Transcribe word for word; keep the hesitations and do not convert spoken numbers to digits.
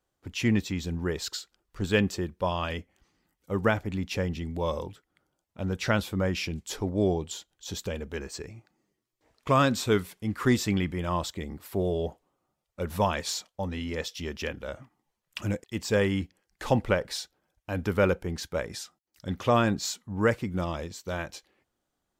opportunities and risks presented by a rapidly changing world and the transformation towards sustainability. Clients have increasingly been asking for advice on the E S G agenda, and it's a complex and developing space. And clients recognize that